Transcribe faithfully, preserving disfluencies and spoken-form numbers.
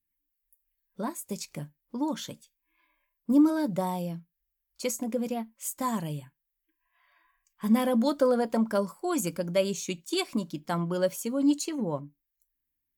Ласточка — лошадь, немолодая, честно говоря, старая. Она работала в этом колхозе, когда еще техники там было всего ничего.